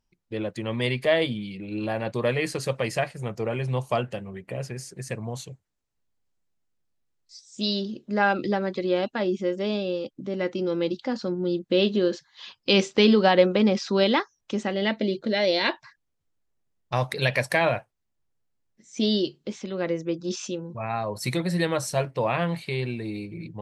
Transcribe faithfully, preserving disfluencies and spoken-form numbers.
de Latinoamérica y la naturaleza, o sea, paisajes naturales no faltan, ubicás, es, es hermoso. Sí, la, la mayoría de países de, de Latinoamérica son muy bellos. Este lugar en Venezuela, que sale en la película de App, Ah, ok, la cascada. sí, ese lugar es bellísimo. Wow, sí creo que se llama Salto Ángel, eh,